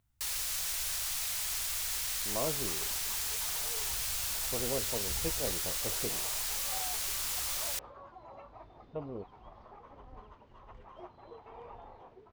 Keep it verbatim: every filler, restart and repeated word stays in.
マジそれマジ多分世界にたった一人多分